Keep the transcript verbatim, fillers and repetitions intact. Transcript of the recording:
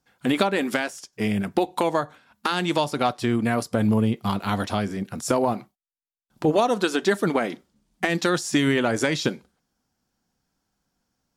And you got to invest in a book cover, and you've also got to now spend money on advertising and so on. But what if there's a different way? Enter serialization.